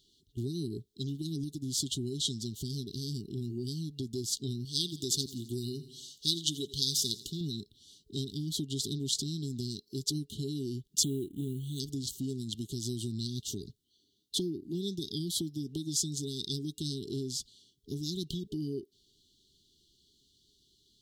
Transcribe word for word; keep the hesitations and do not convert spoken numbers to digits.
Where? And you got to look at these situations and find out, well, where did this, well, how did this help you grow? How did you get past that point? And also just understanding that it's okay to, you know, have these feelings because those are natural. So one of the, also the biggest things that I, I look at is a lot of people